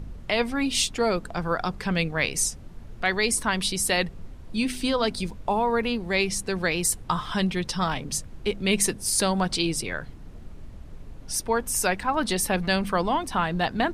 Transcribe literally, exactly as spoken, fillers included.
every stroke of her upcoming race. By race time, she said, "You feel like you've already raced the race a hundred times. It makes it so much easier." Sports psychologists have known for a long time that mental